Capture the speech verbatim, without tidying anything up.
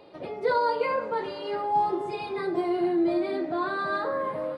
And all your money you want another minute by.